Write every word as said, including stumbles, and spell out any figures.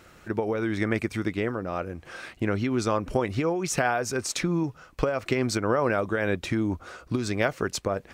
about whether he's going to make it through the game or not. And, you know, he was on point. He always has. It's two playoff games in a row now, granted two losing efforts, but